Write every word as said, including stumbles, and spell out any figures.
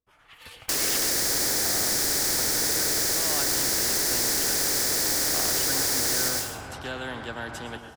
String some gear together and giving our team a